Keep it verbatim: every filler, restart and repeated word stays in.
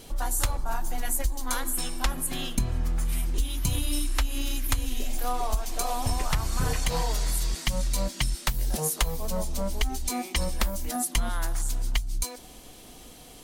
Sopa, pena se kumansi, pansi. Idi, idi, do, do, amados. Pela sopa, no como de que, gracias más.